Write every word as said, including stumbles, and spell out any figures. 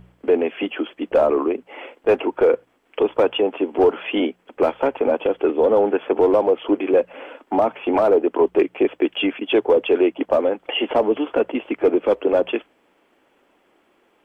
beneficiul spitalului, pentru că toți pacienții vor fi plasați în această zonă unde se vor lua măsurile maximale de protecție specifice cu acele echipamente și s-a văzut statistică, de fapt, în acest